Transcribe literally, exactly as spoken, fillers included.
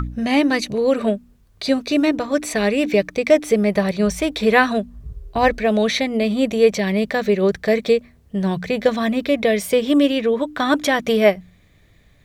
मैं मजबूर हूँ क्योंकि मैं बहुत सारी व्यक्तिगत जिम्मेदारियों से घिरा हूँ और प्रमोशन नहीं दिए जाने का विरोध करके नौकरी गंवाने के डर से ही मेरी रूह कांप जाती है।